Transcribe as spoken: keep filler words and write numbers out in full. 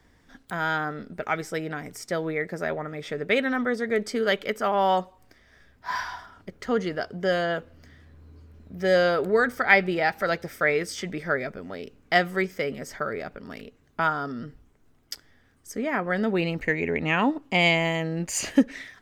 Um, but obviously, you know, it's still weird because I want to make sure the beta numbers are good too. Like, it's all, I told you that the, the word for I V F, or like the phrase, should be hurry up and wait. Everything is hurry up and wait. Um, so yeah, we're in the waiting period right now, and